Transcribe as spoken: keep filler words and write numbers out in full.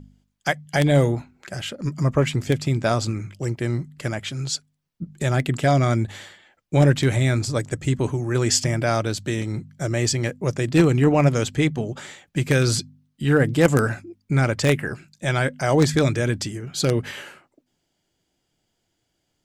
I, I know, gosh, I'm, I'm approaching fifteen thousand LinkedIn connections, and I could count on one or two hands, like the people who really stand out as being amazing at what they do. And you're one of those people because you're a giver, not a taker. And I, I always feel indebted to you. So